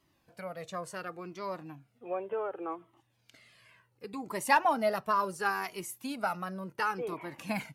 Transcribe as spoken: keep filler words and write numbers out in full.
Ciao Sara, buongiorno. Buongiorno. Dunque, siamo nella pausa estiva, ma non tanto, sì, perché